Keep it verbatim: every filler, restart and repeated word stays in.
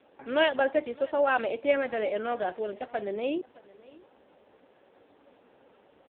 noyaɓal tati so fawama e temedere e nogas walla capanɗe nayyi